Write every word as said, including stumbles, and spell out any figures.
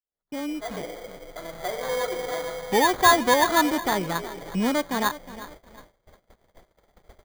防災防犯部隊は日頃から